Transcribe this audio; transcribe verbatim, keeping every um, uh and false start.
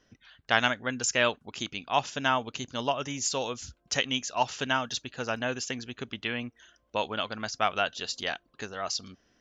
Dynamic render scale, we're keeping off for now. We're keeping a lot of these sort of techniques off for now, just because I know there's things we could be doing, but we're not going to mess about with that just yet, because there are some